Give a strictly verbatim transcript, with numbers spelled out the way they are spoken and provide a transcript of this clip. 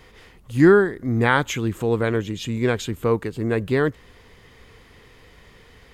you're naturally full of energy, so you can actually focus. And I guarantee